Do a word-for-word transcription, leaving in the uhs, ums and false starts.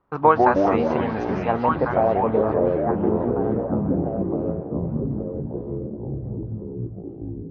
Las bolsas se diseñan especialmente para coleccionar.